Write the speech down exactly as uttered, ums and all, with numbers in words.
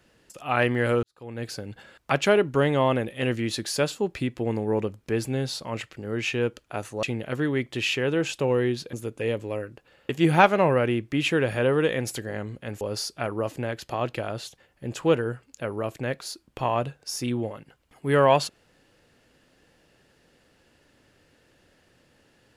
I'm your host, Cole Nixon. I try to bring on and interview successful people in the world of business, entrepreneurship, athletics every week to share their stories and that they have learned. If you haven't already, be sure to head over to Instagram and follow us at Roughnecks Podcast and Twitter at Roughnecks Pod C one. We are also